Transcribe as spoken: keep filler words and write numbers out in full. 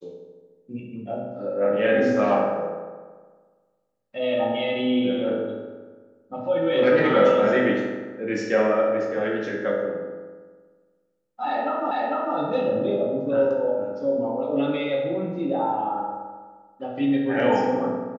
Mm, mm. Eh, Ranieri start. Eh, Ranieri... Eh, Ma poi lui è con il Ranieri guarda, magari francese. vince- rischiava, rischiava di vincere il campionato. Eh, no, no, eh, no, no, è vero, è vero, ha avuto insomma una, una media punti da, da prime Eh, oh, ma posizioni.